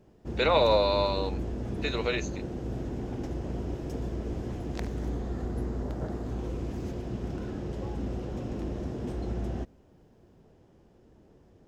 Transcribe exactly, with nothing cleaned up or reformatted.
Però te te lo faresti?